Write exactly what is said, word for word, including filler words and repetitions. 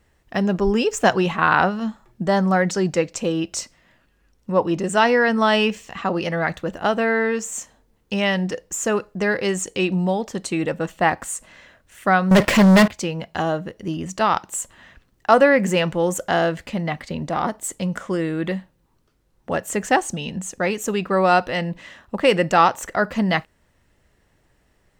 And the beliefs that we have then largely dictate what we desire in life, how we interact with others. And so there is a multitude of effects from the connecting of these dots. Other examples of connecting dots include what success means, right? So we grow up and, okay, the dots are connected.